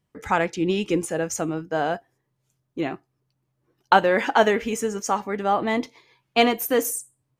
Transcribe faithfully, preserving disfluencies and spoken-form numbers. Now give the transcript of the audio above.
product unique instead of some of the, you know, other other pieces of software development. And it's this